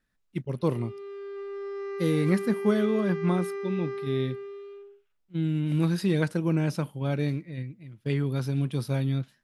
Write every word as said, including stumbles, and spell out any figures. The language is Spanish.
y por turno. Eh, en este juego es más como que, mm, no sé si llegaste alguna vez a jugar en, en- en Facebook hace muchos años.